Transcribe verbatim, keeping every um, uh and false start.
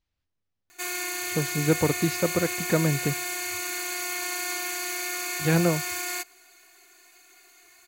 Pues es deportista prácticamente. Ya no.